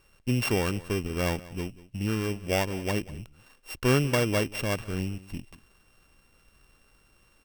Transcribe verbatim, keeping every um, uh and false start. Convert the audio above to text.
Inshore and further out, the mirror of water whitened, spurned by light-shod hurrying feet.